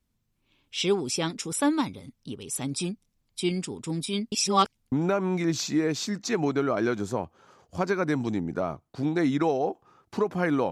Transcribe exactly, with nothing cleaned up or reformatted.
十五乡出三万人，以为三军。君主中军김남길 씨의 실제 모델로 알려져서 화제가 된 분입니다. 국내 일 호 프로파일러